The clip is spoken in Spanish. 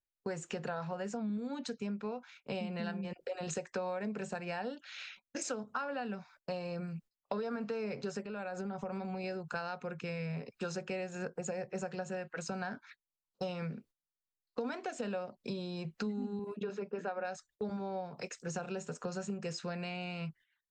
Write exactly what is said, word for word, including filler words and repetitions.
Pues que trabajó de eso mucho tiempo en el Ujú. ambiente, en el sector empresarial. Eso, háblalo. Em, obviamente yo sé que lo harás de una forma muy educada porque yo sé que eres esa, esa clase de persona. Em, Coméntaselo y tú, yo sé que sabrás cómo expresarle estas cosas sin que suene